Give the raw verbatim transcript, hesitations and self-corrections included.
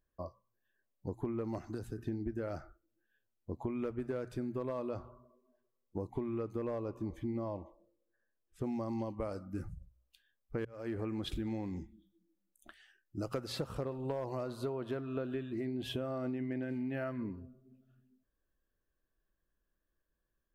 وكل محدثة بدعة وكل بدعة ضلالة وكل ضلالة في النار. ثم أما بعد، فيا أيها المسلمون، لقد سخر الله عز وجل للإنسان من النعم